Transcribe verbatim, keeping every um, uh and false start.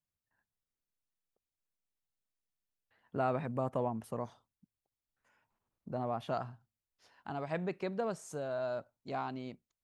لا بحبها طبعا بصراحة. ده انا بعشقها. انا بحب الكبدة بس آه، يعني